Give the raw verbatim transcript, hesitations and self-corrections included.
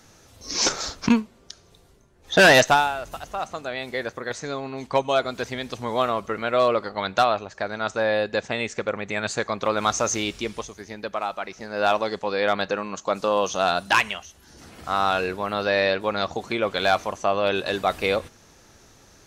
Sí, está, está, está bastante bien, Gates, porque ha sido un, un combo de acontecimientos muy bueno. Primero, lo que comentabas, las cadenas de, de Fénix que permitían ese control de masas y tiempo suficiente para la aparición de Dardo que pudiera meter unos cuantos uh, daños al bueno de, el bueno de Juji, lo que le ha forzado el, el vaqueo.